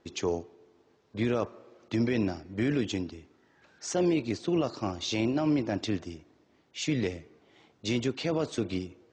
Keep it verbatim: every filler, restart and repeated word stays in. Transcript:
초 뉴럽 듬베나 비올로진데 삼미기 솔라칸 젠남미단 틀디 슐레 진주 케바츠기